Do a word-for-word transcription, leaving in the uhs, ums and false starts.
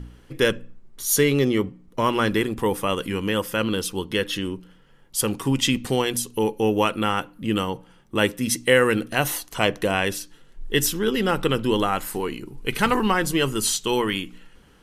that saying in your online dating profile that you're a male feminist will get you some coochie points or, or whatnot, you know, like these Aaron F type guys, it's really not going to do a lot for you. It kind of reminds me of the story